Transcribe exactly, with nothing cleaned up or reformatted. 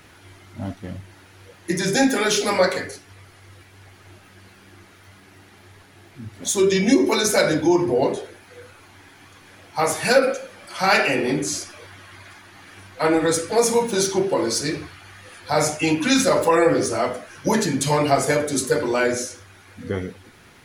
Okay. It is the international market. Okay. So the new policy at the Gold Board has helped high earnings, and a responsible fiscal policy has increased our foreign reserve, which in turn has helped to stabilize the